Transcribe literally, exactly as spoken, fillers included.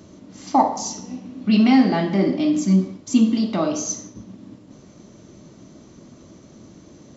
Fox, Rimmel London and Sim Simply Toys.